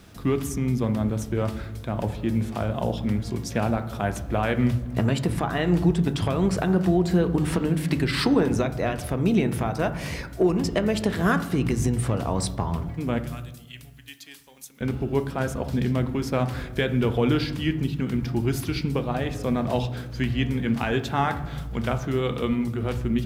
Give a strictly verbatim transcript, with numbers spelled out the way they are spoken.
kürzen, sondern dass wir da auf jeden Fall auch ein sozialer Kreis bleiben. Er möchte vor allem gute Betreuungsangebote und vernünftige Schulen, sagt er als Familienvater. Und er möchte Radwege sinnvoll ausbauen. Weil gerade die E-Mobilität bei uns im Ennepe-Ruhr-Kreis auch eine immer größer werdende Rolle spielt, nicht nur im touristischen Bereich, sondern auch für jeden im Alltag. Und dafür ähm, gehört für mich